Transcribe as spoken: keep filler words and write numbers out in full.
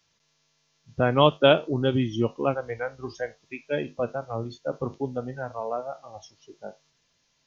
Denota una visió clarament androcèntrica i paternalista profundament arrelada a la societat.